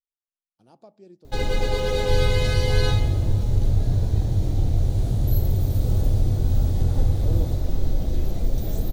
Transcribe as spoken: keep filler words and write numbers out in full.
A na papieri to...